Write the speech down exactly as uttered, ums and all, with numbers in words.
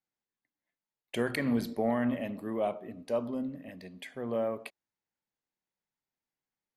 Durkin was born and grew up in Dublin and in Turlough.